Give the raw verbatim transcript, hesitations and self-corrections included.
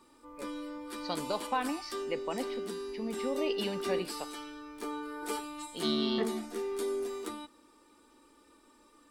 Son dos panes, le pones chimichurri y un chorizo. Y